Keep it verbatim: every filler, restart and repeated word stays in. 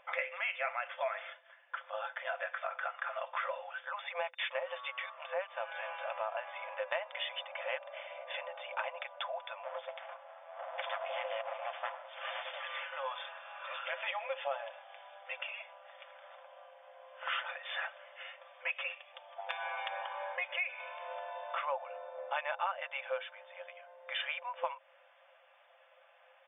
Gegen Media, mein Freund. Quark, ja, wer Quark kann, kann auch Crow. Lucy merkt schnell, dass die Typen seltsam sind, aber als sie in der Bandgeschichte gräbt, findet sie einige tote Musik. Was ist denn los? Der ist plötzlich umgefallen. Mickey? Scheiße. Mickey? Mickey? Crow, eine A R D-Hörspielserie. Geschrieben vom